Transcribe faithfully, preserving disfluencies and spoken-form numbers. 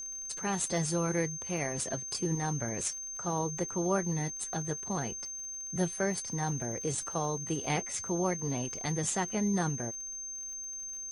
expressed as ordered pairs of two numbers, called the coordinates of the point. The first number is called the x-coordinate and the second number